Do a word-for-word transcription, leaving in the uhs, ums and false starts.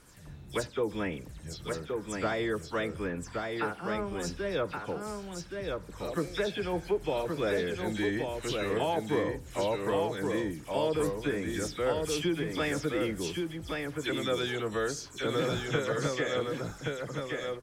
West Oak Lane. Yes, West Oak Lane. Zaire yes, Franklin. Zaire I, Franklin. I don't want to stay up the Colts. I don't want to stay up the Colts. Professional football players. Indeed. Football players. Sure. All pro. All pro. All pro. Indeed. All, all those things. Indeed. Yes, sir. All those should be playing yes, for the Eagles. Should be playing for the Eagles. In another universe. In another universe.